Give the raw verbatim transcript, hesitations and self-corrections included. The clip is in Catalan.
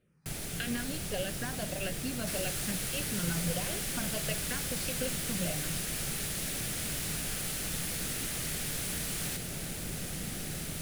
Analitza les dades relatives a l'absentisme laboral per detectar possibles problemes.